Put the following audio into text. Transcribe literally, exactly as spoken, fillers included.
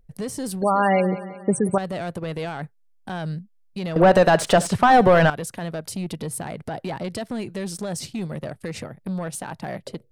This is why this is why they are the way they are. Um, you know, whether that's justifiable or not is kind of up to you to decide. But yeah, it definitely, there's less humor there for sure, and more satire to